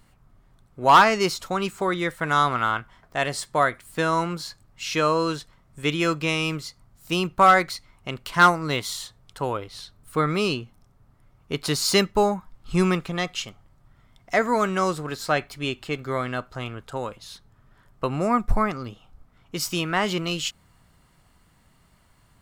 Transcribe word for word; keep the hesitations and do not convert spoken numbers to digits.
Why this twenty-four year phenomenon that has sparked films, shows, video games, theme parks, and countless toys? For me, it's a simple human connection. Everyone knows what it's like to be a kid growing up playing with toys. But more importantly, it's the imagination.